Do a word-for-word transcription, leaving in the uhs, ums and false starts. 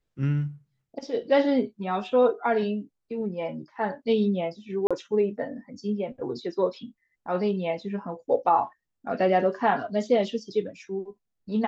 嗯但是但是你要说二零一五年，你看那一年就是如果出了一本很经典的文学作品，然后那一年就是很火爆，然后大家都看了，那现在说起这本书。